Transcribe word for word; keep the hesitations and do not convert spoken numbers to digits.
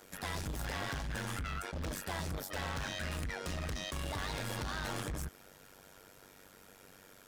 Gusta, gusta, gusta.